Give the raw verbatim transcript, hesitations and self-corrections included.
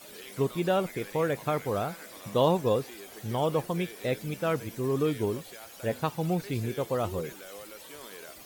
প্ৰতিডাল শেষৰ ৰেখাৰ পৰা দহ গজ (ন দশমিক এক মিটাৰ) ভিতৰলৈ গ'ল ৰেখাসমূহ চিহ্নিত কৰা হয়।